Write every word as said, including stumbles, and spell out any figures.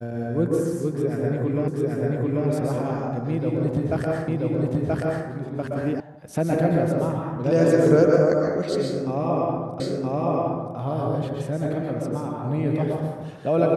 ويجز ويجز اغانيه كلها ويجز اغانيه كلها صراحه جميله. اغنيه البخت دي اغنيه البخت اغنيه البخت دي سنه كامله اسمعها ليها ذكريات وحشه. اه اه اه يا باشا سنه كامله بسمعها اغنيه تحفه. لا اقول لك